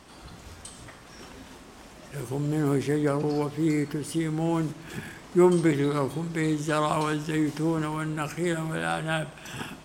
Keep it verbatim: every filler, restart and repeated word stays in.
لكم منه شجر وفيه تسيمون ينبت لكم به الزرع والزيتون والنخيل والأعناب